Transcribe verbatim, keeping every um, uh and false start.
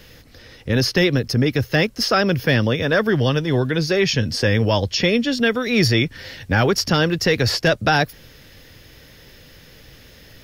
In a statement, Tamika thanked the Simon family and everyone in the organization, saying, while change is never easy, now it's time to take a step back